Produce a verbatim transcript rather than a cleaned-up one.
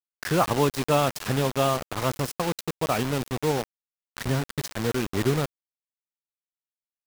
그 아버지가 자녀가 나가서 사고 칠 걸 알면서도 그냥 그 자녀를 내려놔.